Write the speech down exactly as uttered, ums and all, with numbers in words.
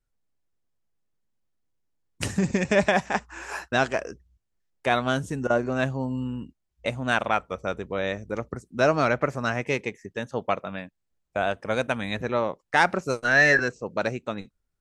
No, Ca- Cartman sin duda alguna es un es una rata, o sea, tipo es de los pers- de los mejores personajes que, que existen en South Park también. O sea, creo que también es de los cada personaje de South Park es icónico.